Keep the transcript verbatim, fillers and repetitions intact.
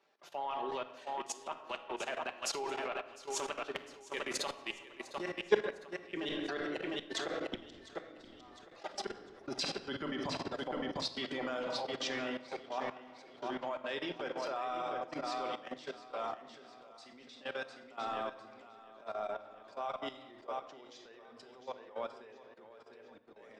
final, uh, it's that, like, or that, that sort of, uh, sort of, uh, yeah, it's something, it's something. Yeah, many, many, many, there could be possibly, could be possibly the amount of opportunity we might need him, but uh, I think Scotty mentioned, uh, obviously Mitch Nevitt, uh, uh, Clarkie, Clark, George Stevens, there's a lot of guys there, guys definitely put their